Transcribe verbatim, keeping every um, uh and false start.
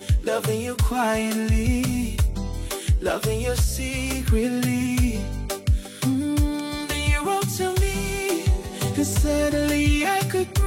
loving you quietly, loving you secretly. Mm, then you wrote to me, and suddenly I could